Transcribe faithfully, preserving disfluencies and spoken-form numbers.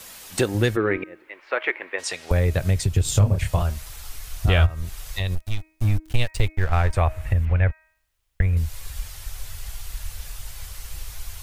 delivering it in such a convincing way that makes it just so much fun. Yeah. Um, and you, you can't take your eyes off of him whenever